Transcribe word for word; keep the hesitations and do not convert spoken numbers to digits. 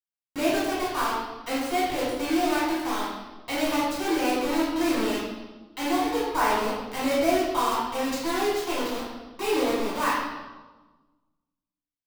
Neighbors at the house and said to a studio around the town, and they had two men who were brilliant. And after the Friday, and the days off, and eternally changing, they knew what they got.